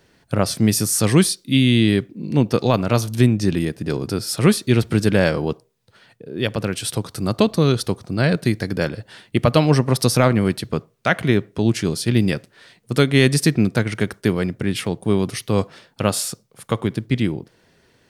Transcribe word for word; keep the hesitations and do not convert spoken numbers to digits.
раз в месяц сажусь и... Ну, то, ладно, раз в две недели я это делаю. Это сажусь и распределяю. Вот я потрачу столько-то на то-то, столько-то на это и так далее. И потом уже просто сравниваю, типа, так ли получилось или нет. В итоге я действительно так же, как ты, Ваня, пришел к выводу, что раз в какой-то период